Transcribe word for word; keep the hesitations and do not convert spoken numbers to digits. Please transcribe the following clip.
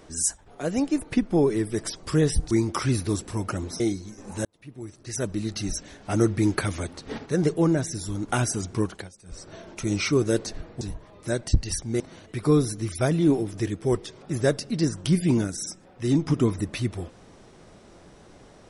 I think if people have expressed to increase those programs, hey, that people with disabilities are not being covered, then the onus is on us as broadcasters to ensure that that dismay, because the value of the report is that it is giving us the input of the people.